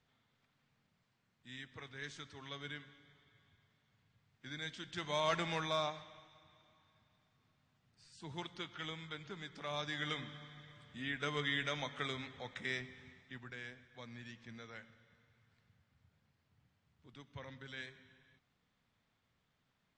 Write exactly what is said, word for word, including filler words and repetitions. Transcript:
ഈ പ്രദേശത്തുള്ളവരും ഇതിനെ ചുറ്റുപാടുമുള്ള സുഹൃത്തുക്കളും ബന്ധുമിത്രാദികളും ഈ ഇടവകയുടെ മക്കളും ഒക്കെ ഇവിടെ വന്നിരിക്കുന്നത്. പുതുപ്പറമ്പിലെ